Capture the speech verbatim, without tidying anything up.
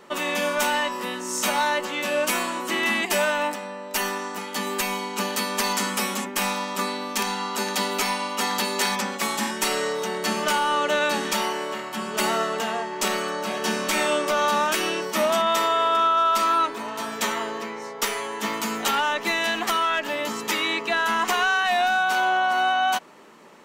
I'll be right beside you, dear. Louder, louder, we'll run for our lives. I can hardly speak. I